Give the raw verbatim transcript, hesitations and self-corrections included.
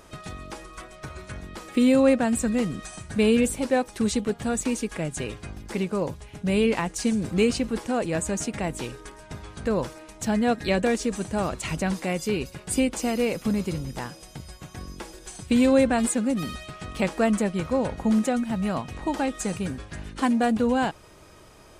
비오에이 방송은 매일 새벽 두 시부터 세 시까지, 그리고 매일 아침 네 시부터 여섯 시까지, 또 저녁 여덟 시부터 자정까지 세 차례 보내드립니다. 비오에이 방송은 객관적이고 공정하며 포괄적인 한반도와